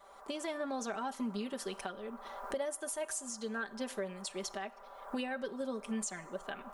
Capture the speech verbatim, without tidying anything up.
These animals are often beautifully colored, but as the sexes do not differ in this respect, we are but little concerned with them.